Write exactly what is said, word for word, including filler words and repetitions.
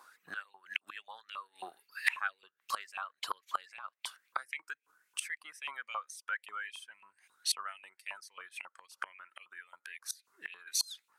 no, we won't know how it plays out until it plays out. I think the tricky thing about speculation surrounding cancellation or postponement of the Olympics is